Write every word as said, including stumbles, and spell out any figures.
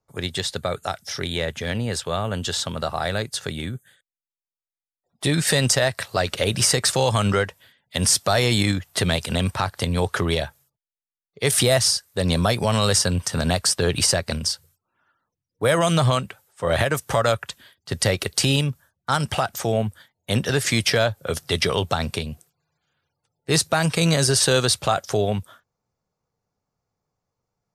really just about that three-year journey as well, and just some of the highlights for you. Do fintech like eighty-six four hundred inspire you to make an impact in your career? If yes, then you might want to listen to the next thirty seconds. We're on the hunt for a head of product to take a team and platform into the future of digital banking. This banking as a service platform